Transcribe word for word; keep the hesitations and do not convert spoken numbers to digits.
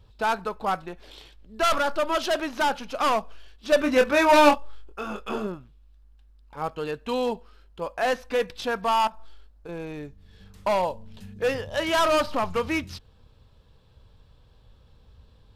Tak, dokładnie. Dobra, to możemy zacząć. O, żeby nie było. A to nie tu. To escape trzeba. Yy, o, yy, Jarosław Nowicki.